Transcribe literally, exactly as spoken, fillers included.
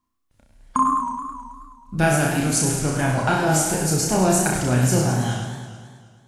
Baza wirusów programu Avast została zaktualizowana.